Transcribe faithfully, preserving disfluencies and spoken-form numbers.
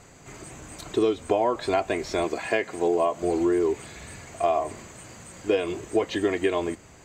to those barks, and I think it sounds a heck of a lot more real um, than what you're going to get on these